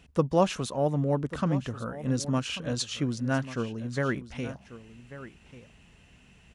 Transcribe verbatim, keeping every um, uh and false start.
The blush was all the more becoming to her, inasmuch as she was naturally very pale.